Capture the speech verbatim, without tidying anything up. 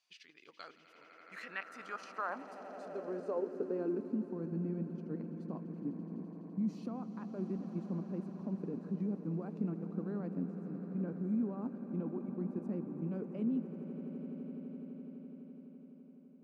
industry that you're going for. You connected your strength to the results that they are looking for in the new industry, and you start pushing it. You show up at those interviews from a place of confidence because you have been working on your career identity. You know who you are, you know what you bring to the table, you know any